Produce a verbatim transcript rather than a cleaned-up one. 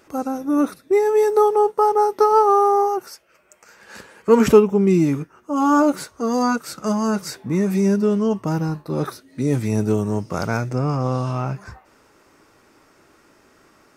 Paradoxo, bem-vindo no Paradoxo. Vamos todos comigo. Ox, ox, ox, bem-vindo no Paradoxo, bem-vindo no Paradoxo.